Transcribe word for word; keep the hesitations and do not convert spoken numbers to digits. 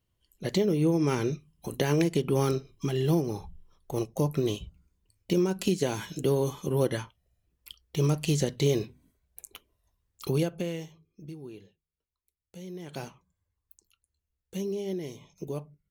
Latin oyoo man odange ki dwon malongo kun kok ni tye ma kica do rwoda, tye ma kica tin, wiya pe bï wil, pe ineka, pe ingene gwok